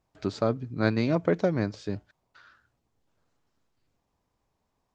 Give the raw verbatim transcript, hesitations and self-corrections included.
tu sabe? Não é nem apartamento, assim.